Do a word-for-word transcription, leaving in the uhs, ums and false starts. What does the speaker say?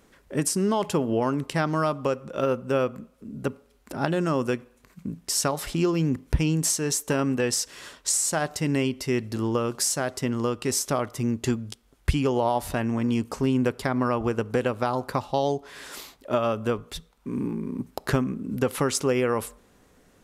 It's not a worn camera, but uh, the the I don't know, the self-healing paint system, this satinated look, satin look is starting to peel off, and when you clean the camera with a bit of alcohol, uh, the com the first layer of